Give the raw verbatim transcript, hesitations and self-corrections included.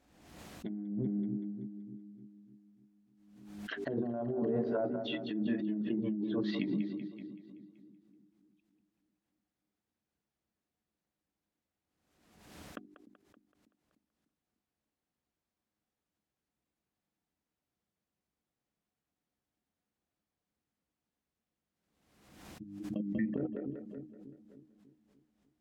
Elles ont la mauvaise habitude de vivre féminine aussi.